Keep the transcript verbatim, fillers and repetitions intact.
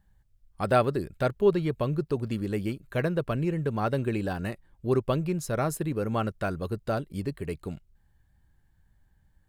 அதாவது தற்போதைய பங்குத் தொகுதி விலையை கடந்த பன்னிரண்டு மாதங்களிலான ஒரு பங்கின் சராசரி வருமானத்தால் வகுத்தால் இது கிடைக்கும்.